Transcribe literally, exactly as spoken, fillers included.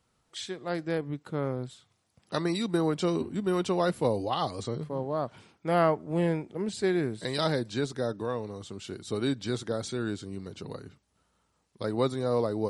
shit like that because I mean you've been with your you've been with your wife for a while, son. For a while. Now, when let me say this, and y'all had just got grown on some shit, so they just got serious, and you met your wife. Like, wasn't y'all like what